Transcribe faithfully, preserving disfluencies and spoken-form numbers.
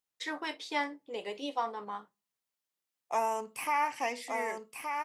是会偏哪个地方的吗？嗯，他还是嗯他